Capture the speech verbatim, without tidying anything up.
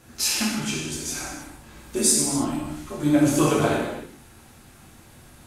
temperature does this have? This line, probably never thought about it